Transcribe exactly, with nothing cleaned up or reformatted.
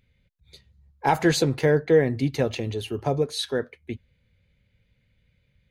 After some character and detail changes, Republic's script became